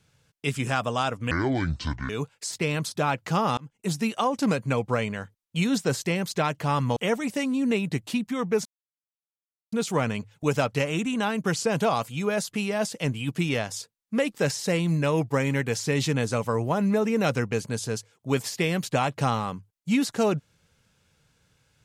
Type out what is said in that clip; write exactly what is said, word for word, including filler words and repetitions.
If you have a lot of mailing to do, Stamps dot com is the ultimate no-brainer. Use the Stamps dot com mo- everything you need to keep your business running with up to eighty-nine percent off U S P S and U P S. Make the same no-brainer decision as over one million other businesses with Stamps dot com. Use code